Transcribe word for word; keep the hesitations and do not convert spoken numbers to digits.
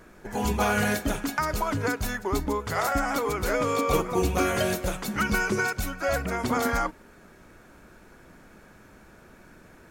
Kumbareka agbọ́dẹ ti gbogbo kára òlé o. Kumbareka.